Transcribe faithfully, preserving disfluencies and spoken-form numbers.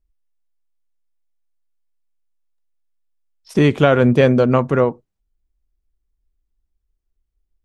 Sí, claro, entiendo, no, pero